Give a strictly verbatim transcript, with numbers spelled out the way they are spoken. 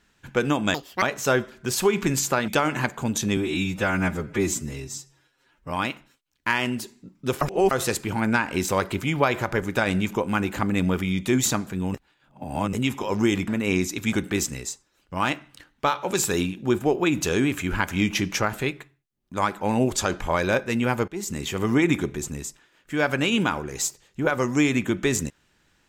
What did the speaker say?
but not me. Right? So the sweeping statement, don't have continuity, you don't have a business, right? And the process behind that is like if you wake up every day and you've got money coming in, whether you do something or on, and you've got a really good is if you good business, right? But obviously with what we do, if you have YouTube traffic, like on autopilot, then you have a business. You have a really good business. If you have an email list, you have a really good business.